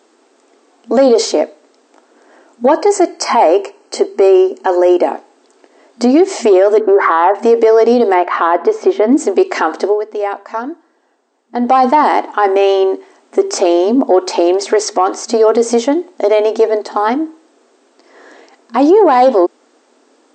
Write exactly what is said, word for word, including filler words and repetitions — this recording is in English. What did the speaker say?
Leadership. What does it take to be a leader? Do you feel that you have the ability to make hard decisions and be comfortable with the outcome? And by that, I mean the team or team's response to your decision at any given time. Are you able